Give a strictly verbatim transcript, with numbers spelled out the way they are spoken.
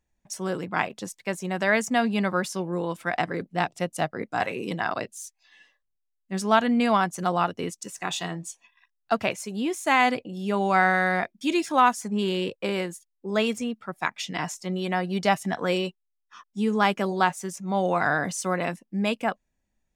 Absolutely right. Just because, you know, there is no universal rule for every that fits everybody. You know, it's there's a lot of nuance in a lot of these discussions. Okay, so you said your beauty philosophy is lazy perfectionist, and you know, you definitely you like a less is more sort of makeup